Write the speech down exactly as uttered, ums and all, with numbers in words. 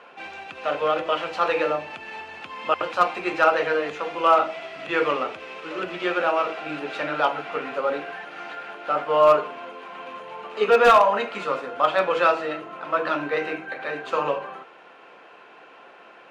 তারপর আমি বাসার ছাদে গেলাম, বাসার ছাদ থেকে যা দেখা যায় সবগুলা ভিডিও করলাম, ওইগুলো ভিডিও করে আমার ইউটিউব চ্যানেলে আপলোড করে দিতে পারি। তারপর এইভাবে অনেক কিছু আছে, বাসায় বসে আছে আমার গান গাইতে একটা ইচ্ছা হলো,